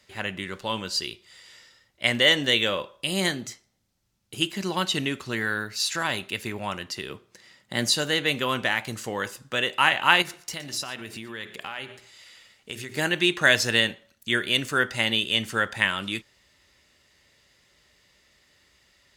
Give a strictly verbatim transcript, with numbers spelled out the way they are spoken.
how to do diplomacy. And then they go, and he could launch a nuclear strike if he wanted to. And so they've been going back and forth. But it, I, I tend to side with you, Rick. I, if you're going to be president, you're in for a penny, in for a pound. You